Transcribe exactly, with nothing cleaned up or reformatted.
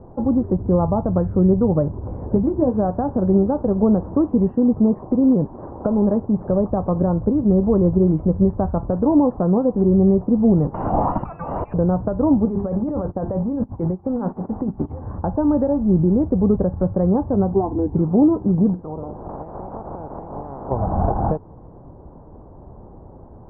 будет со стилобата Большой Ледовой. Предвидя ажиотаж, организаторы гонок в Сочи решились на эксперимент. В канун российского этапа Гран-при в наиболее зрелищных местах автодрома установят временные трибуны. На автодром будет варьироваться от одиннадцати до семнадцати тысяч, а самые дорогие билеты будут распространяться на главную трибуну и вип-зону.